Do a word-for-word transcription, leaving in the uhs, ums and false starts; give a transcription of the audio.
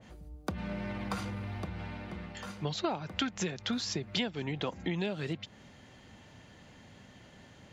Bonsoir à toutes et à tous et bienvenue dans Une heure et l'épisode.